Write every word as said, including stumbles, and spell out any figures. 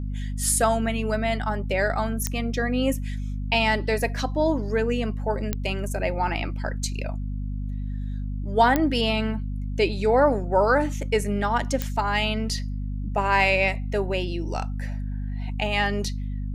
so many women on their own skin journeys. And there's a couple really important things that I want to impart to you. One being that your worth is not defined by the way you look. And